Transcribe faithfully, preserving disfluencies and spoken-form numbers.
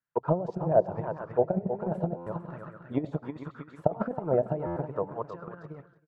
顔はしながら食べ、おかげで目が覚めてよ。夕食、サンフレの野菜やかけと餅。